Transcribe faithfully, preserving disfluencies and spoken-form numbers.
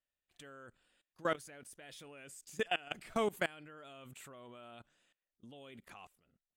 gross out specialist, uh, co-founder of Troma, Lloyd Kaufman.